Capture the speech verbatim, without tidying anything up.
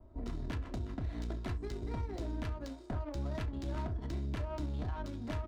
But doesn't matter, all the don't wake me up. Tell me I'll be done.